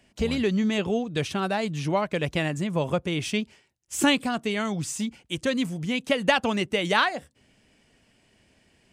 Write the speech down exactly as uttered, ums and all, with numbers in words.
Quel ouais. est le numéro de chandail du joueur que le Canadien va repêcher? cinquante et un aussi. Et tenez-vous bien, quelle date on était hier?